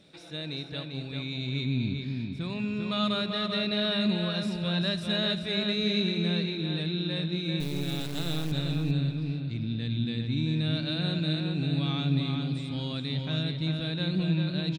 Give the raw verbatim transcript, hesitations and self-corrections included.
ثم رددناه أسفل سافلين إلا الذين آمنوا إلا الذين آمنوا وعملوا الصالحات فلهم أجر